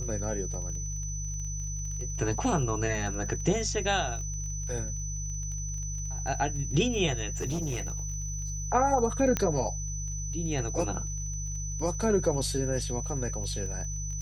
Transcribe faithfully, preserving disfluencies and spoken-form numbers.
んないのあるよ、たまに。えっとね、コナンのね、あのなんか電車が、うん。あ、あ、あリニアのやつ、リニアの。ああ、わかるかも。リニアのコわ、ナン。わかるかもしれないし、わかんないかもしれない。